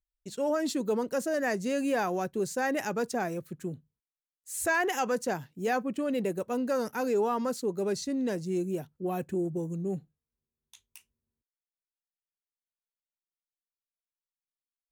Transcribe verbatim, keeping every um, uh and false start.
tsohon shugaban ƙasar Najeriya wato Sani Abacha ya fito. Sani Abacha ya fito ne daga ɓangaren arewa maso gabashin Najeriya wato Borno.